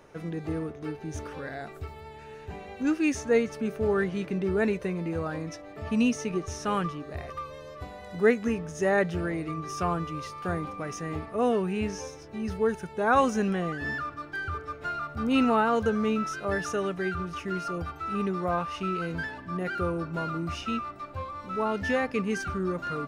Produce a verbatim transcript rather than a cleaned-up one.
Having to deal with Luffy's crap. Luffy states before he can do anything in the Alliance, he needs to get Sanji back. Greatly exaggerating Sanji's strength by saying, oh, he's he's worth a thousand men. Meanwhile, the Minks are celebrating the truce of Inuarashi and Nekomamushi, while Jack and his crew approach